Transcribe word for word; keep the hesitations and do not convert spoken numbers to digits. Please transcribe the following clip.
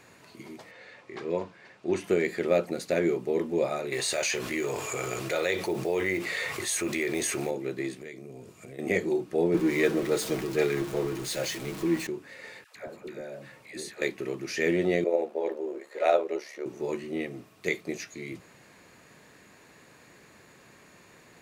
I, jo. Usto je Hrvat nastavio borbu, ali je Saša bio daleko bolji i sudije nisu mogle da izbegnu njegovu pobedu i jednoglasno dodelili pobedu Saši Nikoliću. Tako da je selektor oduševljen njegovom borbu i hrabrošću, vođenjem, tehnički